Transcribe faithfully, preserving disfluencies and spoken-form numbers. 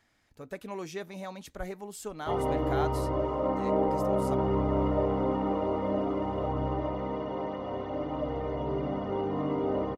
Então a tecnologia vem realmente para revolucionar os mercados, é, com a questão do sabor.